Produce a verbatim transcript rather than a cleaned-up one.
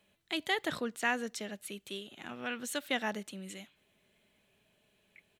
הייתה את החולצה הזאת שרציתי, אבל בסוף ירדתי מזה.